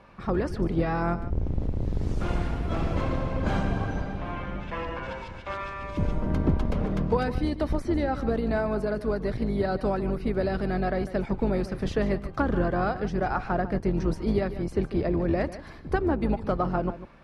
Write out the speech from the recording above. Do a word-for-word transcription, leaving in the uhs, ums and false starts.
حول سوريا. وفي تفاصيل أخبارنا، وزارة الداخلية تعلن في بلاغ أن رئيس الحكومة يوسف الشاهد قرر إجراء حركة جزئية في سلك الولاة تم بمقتضاها